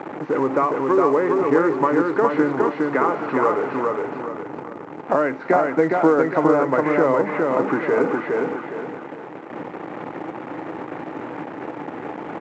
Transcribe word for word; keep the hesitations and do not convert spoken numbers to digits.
And without further wait, here's my discussion with Scott Drubbett. All right, Scott, All right, thanks Scott, for thanks coming, for on, my coming on my show. I appreciate it. I appreciate it.